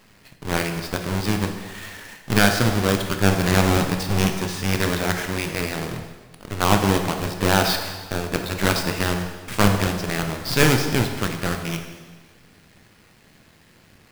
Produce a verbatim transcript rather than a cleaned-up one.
writing and stuff. It was even, you know, as someone who writes for Guns and Ammo, it's neat to see there was actually a, um, an envelope on his desk uh, that was addressed to him from Guns and Ammo. So it was, it was pretty darn neat.